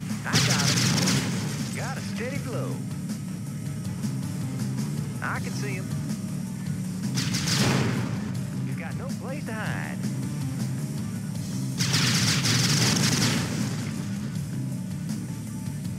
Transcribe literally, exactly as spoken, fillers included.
I got him. Got a steady flow. I can see him. He's got no place to hide.